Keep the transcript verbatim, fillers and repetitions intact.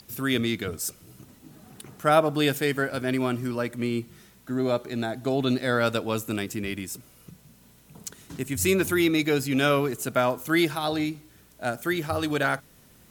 Three Amigos. Probably a favorite of anyone who, like me, grew up in that golden era that was the nineteen eighties. If you've seen The Three Amigos, you know it's about three Holly, uh, three Hollywood actors